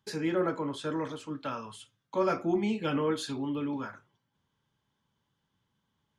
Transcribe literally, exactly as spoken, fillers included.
se dieron a conocer los resultados. Koda Kumi ganó el segundo lugar.